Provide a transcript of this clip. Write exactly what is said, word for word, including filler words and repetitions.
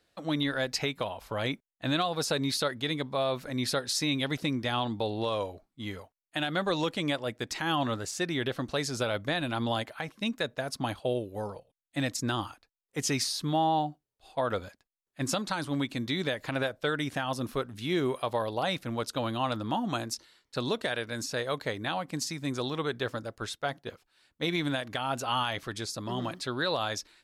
when you're at takeoff, right? And then all of a sudden you start getting above and you start seeing everything down below you. And I remember looking at like the town or the city or different places that I've been, and I'm like, I think that that's my whole world. And it's not. It's a small part of it. And sometimes when we can do that, kind of that thirty thousand foot view of our life and what's going on in the moments, to look at it and say, okay, now I can see things a little bit different, that perspective, maybe even that God's eye for just a moment, mm-hmm. to realize